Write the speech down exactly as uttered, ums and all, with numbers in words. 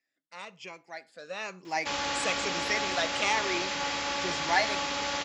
Add junk right for them, like Sex and the City, like Carrie, just writing